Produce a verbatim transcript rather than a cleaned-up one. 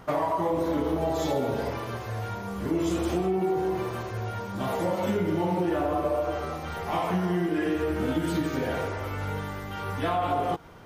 Raconte le mensonge, et où se trouve la fortune mondiale accumulée de Lucifer. Diable